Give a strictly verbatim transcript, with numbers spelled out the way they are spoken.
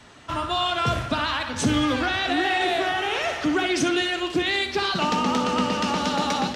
I'm a motorbike to the ready, crazy little thing color.